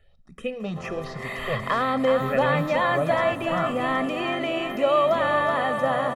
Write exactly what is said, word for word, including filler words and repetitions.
The king made choice of a twin.